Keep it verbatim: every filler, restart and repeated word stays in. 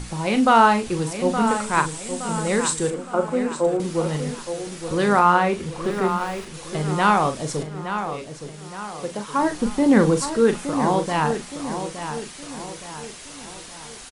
By and by, it was opened a crack, and there stood an ugly old woman, blear-eyed and crooked and gnarled as a gnarled as a gnarled. But the heart within her was good for all that. For all that. For all that.